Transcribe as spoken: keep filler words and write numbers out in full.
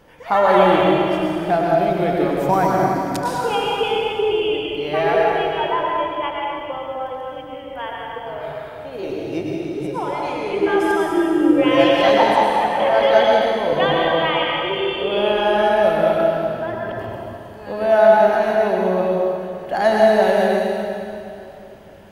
How are you? I'm doing great. I'm fine. Okay, yeah. Hey, it's not funny, right?